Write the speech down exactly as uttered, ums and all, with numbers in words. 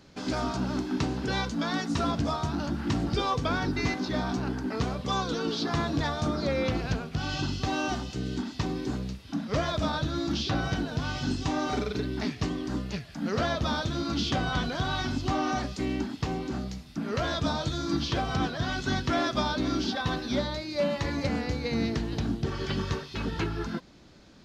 Black man suffer, no bandage, revolution now, yeah. Revolution, revolution, as what? Revolution, as a revolution, yeah, yeah, yeah, yeah.